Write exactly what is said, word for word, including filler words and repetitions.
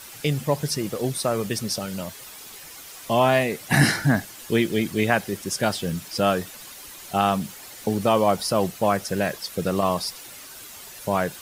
in property, but also a business owner? I we, we, we had this discussion. So um, although I've sold buy-to-lets for the last five